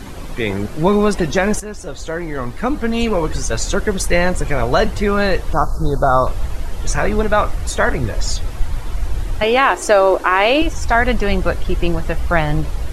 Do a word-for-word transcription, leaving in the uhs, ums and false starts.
being, what was the genesis of starting your own company? What was the circumstance that kind of led to it? Talk to me about just how you went about starting this. Uh, yeah, so I started doing bookkeeping with a friend